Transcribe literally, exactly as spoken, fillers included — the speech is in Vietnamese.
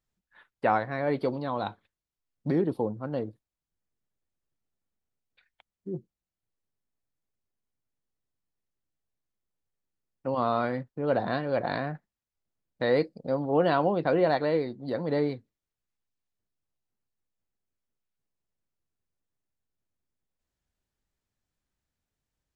Trời, hai cái đi chung với nhau là beautiful honey. Đúng rồi, rất là đã, rất là đã. Thiệt, bữa nào muốn thì thử đi Đà Lạt đi, dẫn mày đi.